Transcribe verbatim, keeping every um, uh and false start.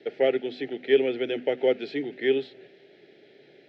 É fardo com cinco quilos, mas vendemos pacote de cinco quilos.